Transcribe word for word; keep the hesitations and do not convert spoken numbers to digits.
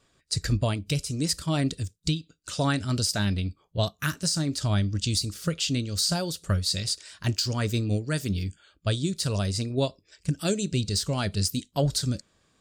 to combine getting this kind of deep client understanding while at the same time reducing friction in your sales process and driving more revenue by utilizing what can only be described as the ultimate